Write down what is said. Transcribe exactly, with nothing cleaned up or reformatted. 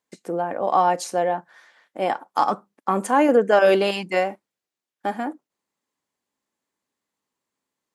Çıktılar o ağaçlara. Eee, A Antalya'da da öyleydi. Hı hı.